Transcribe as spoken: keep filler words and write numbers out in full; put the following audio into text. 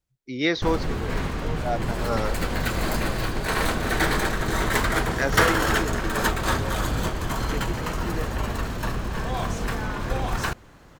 ये सोच के रहा था। हाँ, ऐसा ही कि लेकिन एक चीज ऐसी है